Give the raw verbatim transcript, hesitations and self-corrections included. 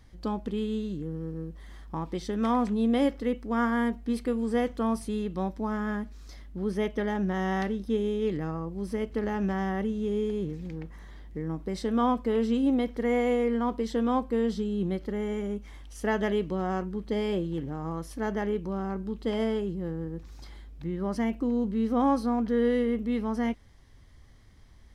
T'en prie, euh, empêchement, je n'y mettrai point, puisque vous êtes en si bon point. Vous êtes la mariée, là, vous êtes la mariée. L'empêchement que j'y mettrai, l'empêchement que j'y mettrai, sera d'aller boire bouteille, là, sera d'aller boire bouteille. Buvons un coup, buvons en deux, buvons un